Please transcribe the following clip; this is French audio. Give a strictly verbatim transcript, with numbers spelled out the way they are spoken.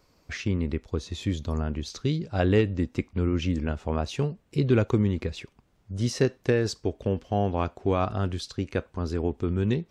machines et des processus dans l'industrie à l'aide des technologies de l'information et de la communication. dix-sept thèses pour comprendre à quoi Industrie quatre point zéro peut mener,